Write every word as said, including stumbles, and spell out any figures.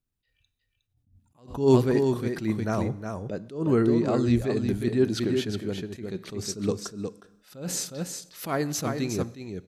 I'll go over it quickly now, but don't worry, I'll leave it in the video description if you want to take a closer look. First, find something